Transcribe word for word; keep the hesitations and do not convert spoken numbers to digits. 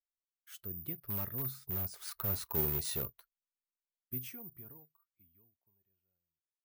что Дед Мороз нас в сказку унесет. Печем пирог и елку наряжаем.